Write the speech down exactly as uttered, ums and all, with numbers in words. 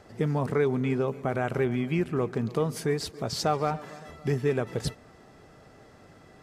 hemos reunido para revivir lo que entonces pasaba desde la perspectiva